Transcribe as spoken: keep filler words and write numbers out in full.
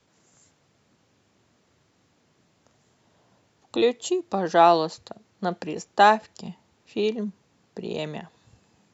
включи пожалуйста на приставке фильм время